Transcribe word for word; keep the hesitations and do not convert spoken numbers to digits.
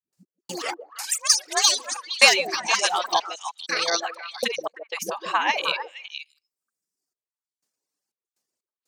Yeah, you can see that on all the you're like, so hi.